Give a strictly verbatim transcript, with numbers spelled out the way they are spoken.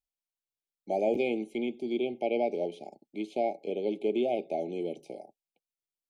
Badaude infinitu diren pare bat gauza: giza, ergelkeria eta unibertsoa.